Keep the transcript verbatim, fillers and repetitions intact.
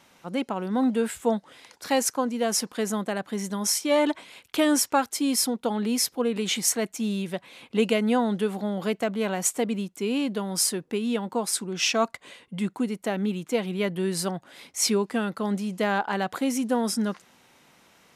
par le manque de fonds. treize candidats se présentent à la présidentielle, quinze partis sont en lice pour les législatives. Les gagnants devront rétablir la stabilité dans ce pays encore sous le choc du coup d'État militaire il y a deux ans. Si aucun candidat à la présidence n'obtient